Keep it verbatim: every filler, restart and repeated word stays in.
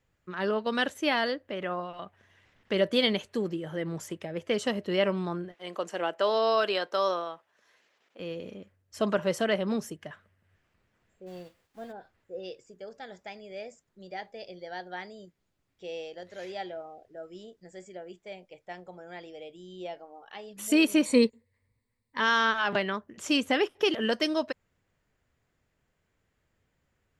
algo comercial, pero, pero tienen estudios de música, ¿viste? Ellos estudiaron en conservatorio, todo. Eh, son profesores de música. Sí, bueno, eh, si te gustan los Tiny Desk, mirate el de Bad Bunny, que el otro día lo, lo vi, no sé si lo viste, que están como en una librería, como... Ay, es muy... Sí, sí, sí. Ah, bueno, sí, ¿sabés qué? Lo tengo